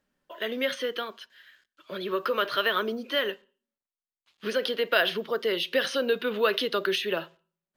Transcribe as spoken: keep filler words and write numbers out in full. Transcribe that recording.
La lumière s'est éteinte. On y voit comme à travers un Minitel. Vous inquiétez pas, je vous protège. Personne ne peut vous hacker tant que je suis là.